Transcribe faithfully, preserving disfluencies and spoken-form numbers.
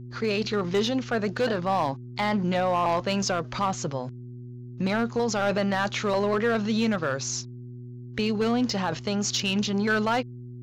Create your vision for the good of all, and know all things are possible. Miracles are the natural order of the universe. Be willing to have things change in your life.